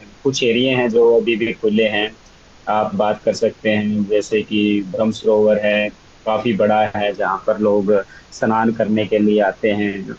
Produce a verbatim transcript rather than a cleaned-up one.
कुछ एरिया हैं जो अभी भी खुले हैं, आप बात कर सकते हैं, जैसे कि ब्रह्म सरोवर है, काफ़ी बड़ा है, जहाँ पर लोग स्नान करने के लिए आते हैं।